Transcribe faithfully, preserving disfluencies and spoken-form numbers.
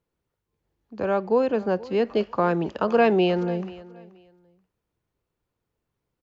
дорогой разноцветный камень огроменный